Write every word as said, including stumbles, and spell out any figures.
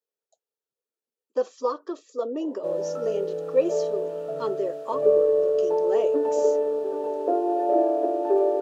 The flock of flamingos landed gracefully on their awkward-looking legs.